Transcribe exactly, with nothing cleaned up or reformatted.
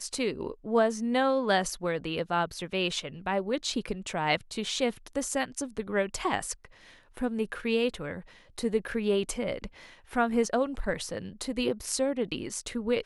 too, was no less worthy of observation, by which he contrived to shift the sense of the grotesque from the creator to the created, from his own person to the absurdities to which